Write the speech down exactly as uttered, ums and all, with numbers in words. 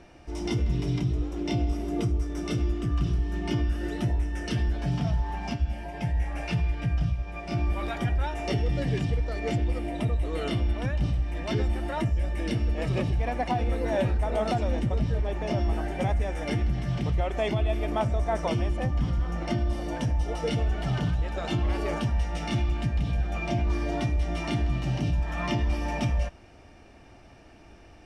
Este, si quieres dejar ahí el cable, ahorita lo desconecto, no hay pedo, hermano. Gracias, güey. Porque ahorita igual alguien más toca con ese. Entonces, gracias.